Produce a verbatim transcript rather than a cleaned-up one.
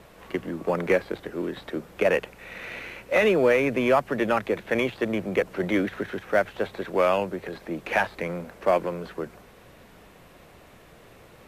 give you one guess as to who is to get it. Anyway, the opera did not get finished, didn't even get produced, which was perhaps just as well, because the casting problems would